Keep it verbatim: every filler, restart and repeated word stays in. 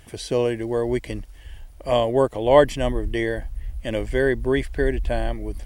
facility to where we can uh, work a large number of deer in a very brief period of time with